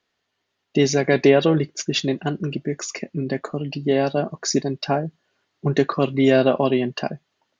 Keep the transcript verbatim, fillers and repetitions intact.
Desaguadero liegt zwischen den Andengebirgsketten der Cordillera Occidental und der Cordillera Oriental.